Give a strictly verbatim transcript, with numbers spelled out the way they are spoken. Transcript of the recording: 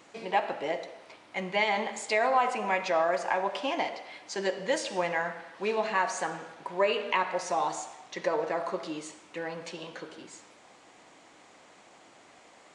it up a bit, and then sterilizing my jars, I will can it so that this winter we will have some great applesauce to go with our cookies during tea and cookies.